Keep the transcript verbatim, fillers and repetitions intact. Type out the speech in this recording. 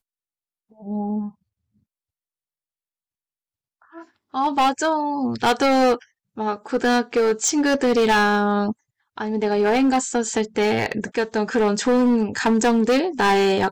어, 아, 맞아. 나도 막 고등학교 친구들이랑 아니면 내가 여행 갔었을 때 느꼈던 그런 좋은 감정들, 나의